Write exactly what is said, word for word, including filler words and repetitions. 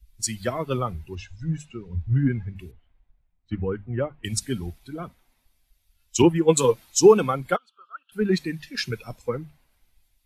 sie jahrelang durch Wüste und Mühen hindurch. Sie wollten ja ins gelobte Land. So wie unser Sohnemann ganz bereitwillig den Tisch mit abräumt,